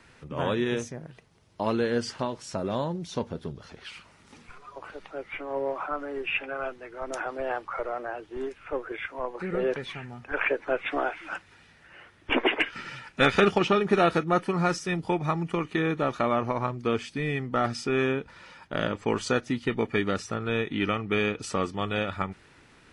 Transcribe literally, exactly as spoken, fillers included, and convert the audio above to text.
آقای آل اسحاق سلام، صبحتون بخیر. خدمت شما و همه شنوندگان و همه همکاران عزیز، صبح شما بخیر. در خدمت شما هستم. خیلی خوشحالیم که در خدمتتون هستیم. خب همونطور که در خبرها هم داشتیم، بحث فرصتی که با پیوستن ایران به سازمان هم